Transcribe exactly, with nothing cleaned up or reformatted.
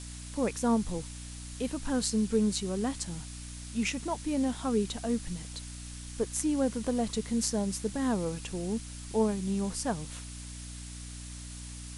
For example, if a person brings you a letter, you should not be in a hurry to open it, but see whether the letter concerns the bearer at all, or only yourself.